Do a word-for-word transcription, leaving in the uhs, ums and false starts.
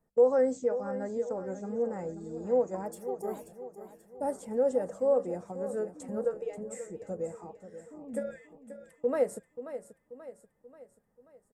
我很喜欢的一首就是木乃伊，因为我觉得他前奏，他前奏写的特别好，就是前奏的编曲特别好，就我每次我每次我每次我每次我每次。